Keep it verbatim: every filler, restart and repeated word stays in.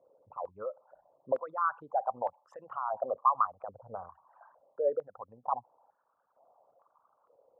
เผาเยอะมันก็ยากที่จะกำหนดเส้นทางกำหนดเป้าหมายในการพัฒนาเลยเป็นเหตุผลที่ท